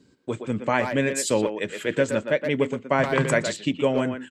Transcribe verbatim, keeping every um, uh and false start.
within five minutes. So if it doesn't affect me within five minutes, I just keep going.